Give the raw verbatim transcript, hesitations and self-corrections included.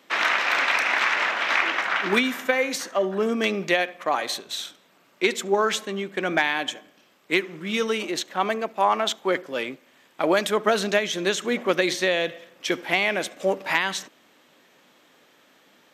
We face a looming debt crisis. It's worse than you can imagine. It really is coming upon us quickly. I went to a presentation this week where they said Japan has passed